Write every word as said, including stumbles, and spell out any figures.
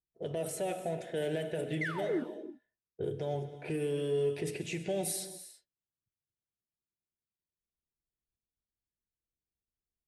Le Barça contre l'Inter du Milan. Euh, donc, euh, qu'est-ce que tu penses?